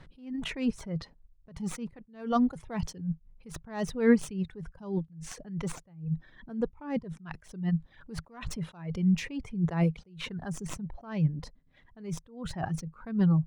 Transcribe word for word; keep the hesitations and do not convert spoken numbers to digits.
He entreated, but as he could no longer threaten, his prayers were received with coldness and disdain, and the pride of Maximin was gratified in treating Diocletian as a suppliant, and his daughter as a criminal.